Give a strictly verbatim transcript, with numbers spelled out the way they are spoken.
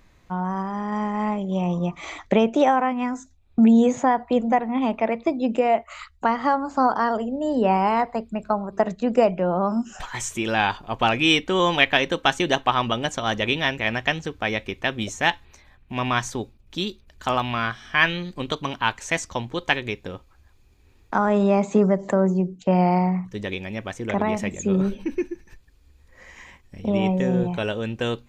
Ah, iya iya. Berarti orang yang s bisa pintar nge-hacker itu juga paham soal ini ya, teknik komputer juga dong? Pastilah, apalagi itu mereka itu pasti udah paham banget soal jaringan karena kan supaya kita bisa memasuki kelemahan untuk mengakses komputer gitu. Oh iya sih, betul juga. Itu jaringannya pasti luar Keren biasa jago. sih. Nah, jadi Iya itu iya iya. kalau untuk